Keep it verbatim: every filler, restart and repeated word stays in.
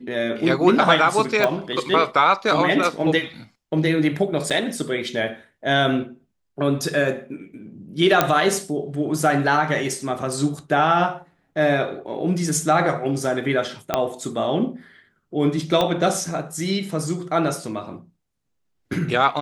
äh, ja gut, aber da zu wurde bekommen, ja, richtig? da hat er auch Moment, das um den, Problem. um den, um den Punkt noch zu Ende zu bringen, schnell. Ähm, und äh, jeder weiß, wo, wo sein Lager ist. Man versucht da, äh, um dieses Lager herum seine Wählerschaft aufzubauen. Und ich glaube, das hat sie versucht anders zu machen. Ja,